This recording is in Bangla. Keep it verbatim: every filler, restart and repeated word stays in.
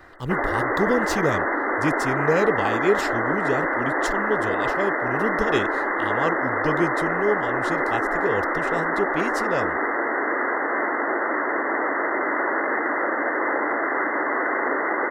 আমি ভাগ্যবান ছিলাম যে চেন্নাইয়ের বাইরের সবুজ আর পরিচ্ছন্ন জলাশয় পুনরুদ্ধারে আমার উদ্যোগের জন্য মানুষের কাছ থেকে অর্থসাহায্য পেয়েছিলাম।